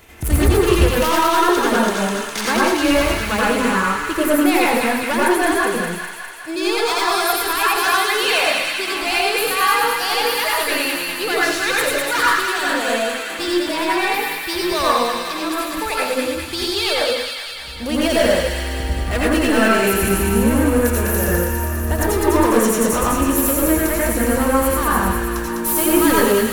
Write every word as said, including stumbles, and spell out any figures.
So you can keep it all on the level, right here, right now, because America runs on nothing. New L L surprises are here. To the various styles and accessories, you are sure to rock the runway. Be better, be bold, and most importantly, be you. We get it. Everything nowadays is more expensive. That's why tomorrow is just all these silver tricks that we always have. Save money,